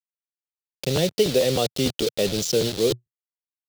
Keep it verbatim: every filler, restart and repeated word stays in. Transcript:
Can I take the M R T to Adamson Road?